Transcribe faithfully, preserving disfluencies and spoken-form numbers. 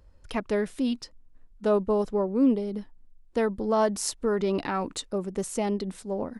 kept their feet, though both were wounded, their blood spurting out over the sanded floor.